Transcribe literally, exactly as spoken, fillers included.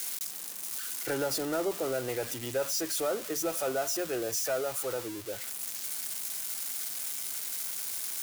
Relacionado con la negatividad sexual es la falacia de la escala fuera de lugar.